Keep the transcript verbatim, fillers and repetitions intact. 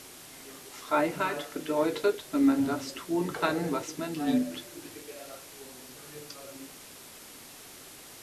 Freiheit bedeutet, wenn man das tun kann, was man liebt.